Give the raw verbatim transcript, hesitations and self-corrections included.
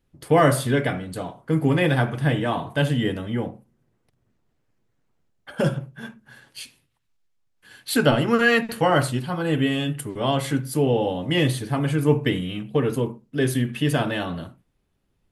土耳其的改名照跟国内的还不太一样，但是也能用。是的，因为土耳其他们那边主要是做面食，他们是做饼或者做类似于披萨那样的。